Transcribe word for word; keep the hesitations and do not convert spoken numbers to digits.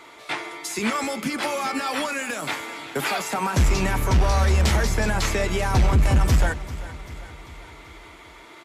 See, normal people, I'm not one of them. The first time I seen that Ferrari in person, I said, yeah, I want that, I'm certain.